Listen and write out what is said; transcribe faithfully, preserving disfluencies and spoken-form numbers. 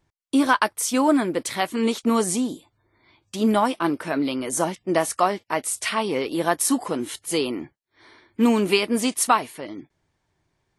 Ihre Aktionen betreffen nicht nur sie. Die Neuankömmlinge sollten das Gold als Teil ihrer Zukunft sehen. Nun werden sie zweifeln.